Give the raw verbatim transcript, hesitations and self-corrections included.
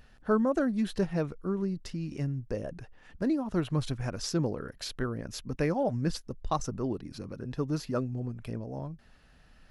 Her mother used to have early tea in bed. Many authors must have had a similar experience, but they all missed the possibilities of it until this young woman came along.